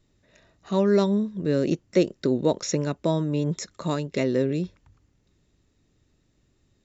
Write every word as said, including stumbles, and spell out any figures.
how long will it take to walk Singapore Mint Coin Gallery